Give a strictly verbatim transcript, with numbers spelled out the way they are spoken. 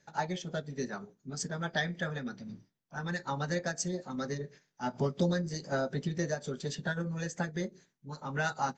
আগের শতাব্দীতে যাবো, এবং সেটা আমরা টাইম ট্রাভেলের মাধ্যমে। তার মানে আমাদের কাছে আমাদের আহ, বর্তমান যে আহ, পৃথিবীতে যা চলছে সেটারও নলেজ থাকবে, এবং আমরা